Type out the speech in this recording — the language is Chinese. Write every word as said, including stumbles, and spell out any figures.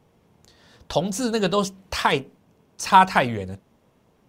同志那个都太差太远了。